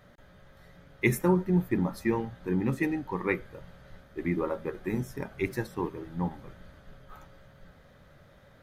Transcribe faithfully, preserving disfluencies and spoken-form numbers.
Esta última afirmación terminó siendo incorrecta debido a la advertencia hecha sobre el nombre.